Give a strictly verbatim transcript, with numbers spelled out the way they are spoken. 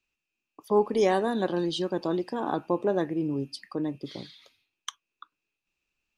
Fou criada en la religió catòlica al poble de Greenwich, Connecticut.